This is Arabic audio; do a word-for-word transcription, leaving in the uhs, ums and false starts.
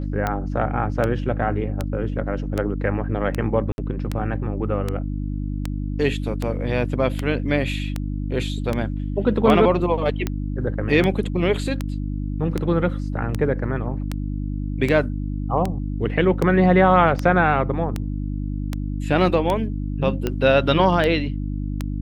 بس هسرش لك عليها هسرش لك على اشوفها لك بكام، واحنا رايحين برضو ممكن نشوفها هناك موجودة ولا لا. قشطة. طب هي هتبقى فري... ماشي. قشطة تمام. ممكن تكون وانا رخصت برضو اجيب كده ايه، كمان. ممكن تكون رخصت ممكن تكون رخصت عن كده كمان اه. بجد. اه والحلو كمان ليها ليها سنة ضمان. سنة ضمان. طب مم. ده ده, ده نوعها ايه دي؟